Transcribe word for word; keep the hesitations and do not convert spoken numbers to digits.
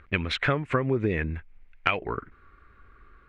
It must come from within, outward.